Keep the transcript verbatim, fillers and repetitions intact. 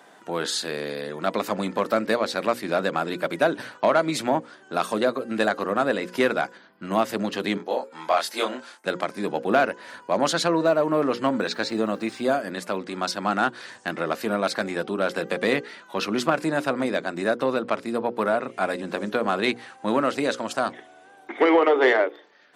Pues eh, una plaza muy importante va a ser la ciudad de Madrid capital. Ahora mismo, la joya de la corona de la izquierda. No hace mucho tiempo, bastión del Partido Popular. Vamos a saludar a uno de los nombres que ha sido noticia en esta última semana en relación a las candidaturas del P P. José Luis Martínez Almeida, candidato del Partido Popular al Ayuntamiento de Madrid. Muy buenos días, ¿cómo está? Muy buenos días.